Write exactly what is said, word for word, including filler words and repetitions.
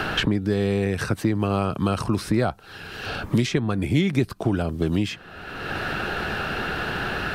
השמיד חצי מה, מהאוכלוסייה. מי שמנהיג את כולם ומי ש...